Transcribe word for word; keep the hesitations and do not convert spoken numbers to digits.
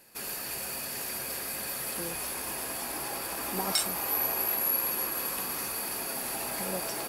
Вот. Масло. Вот.